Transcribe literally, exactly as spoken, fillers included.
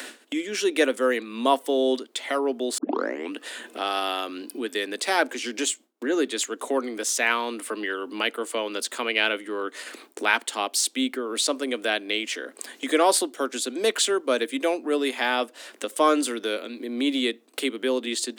you usually get a very muffled, terrible sound um, within the tab because you're just really just recording the sound from your microphone that's coming out of your laptop speaker or something of that nature. You can also purchase a mixer, but if you don't really have the funds or the immediate capabilities to